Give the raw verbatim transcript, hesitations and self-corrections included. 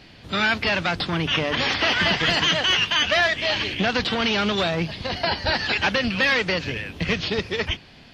Oh, I've got about twenty kids. Very busy. Another twenty on the way. I've been very busy.